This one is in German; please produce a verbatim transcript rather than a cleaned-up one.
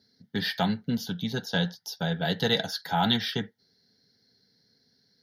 Bestanden zu dieser Zeit zwei weitere askanische